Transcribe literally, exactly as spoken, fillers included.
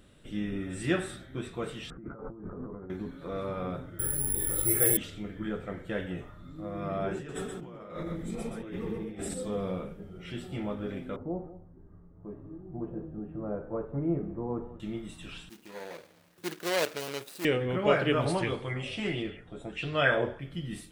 И Зевс, то есть классические, которые идут э, с механическим регулятором тяги. Э, Зевс состоит из э, шести моделей котов, то есть мощностью начиная от восьми до семидесяти шести киловатт. Перекрывает, наверное, все Перекрывает, потребности. Да, много помещений, то есть начиная от пятидесяти